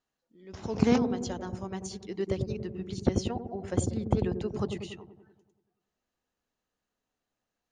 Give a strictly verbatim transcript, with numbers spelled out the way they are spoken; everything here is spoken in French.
Le progrès en matière d'informatique et de techniques de publication ont facilité l'auto-production.